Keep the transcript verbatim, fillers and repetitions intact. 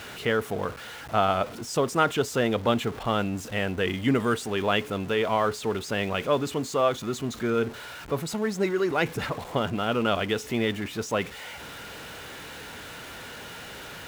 care for. Uh, so it's not just saying a bunch of puns and they universally like them. They are sort of saying like, oh, this one sucks or this one's good. But for some reason they really like that one. I don't know. I guess teenagers just like